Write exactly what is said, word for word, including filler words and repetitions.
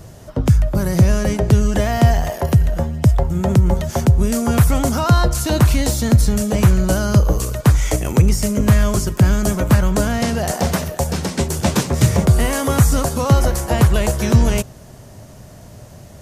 Where the hell they do that? Mm. We went from heart to kitchen to making love, and when you see me now, it's a pound or a pat on my back. Am I supposed to act like you ain't?